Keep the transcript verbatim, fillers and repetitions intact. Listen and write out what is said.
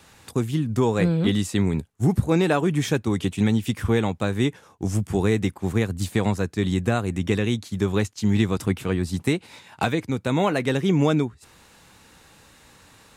Ville dorée, mmh. Elise Moon. Vous prenez la rue du Château, qui est une magnifique ruelle en pavé, où vous pourrez découvrir différents ateliers d'art et des galeries qui devraient stimuler votre curiosité, avec notamment la galerie Moineau.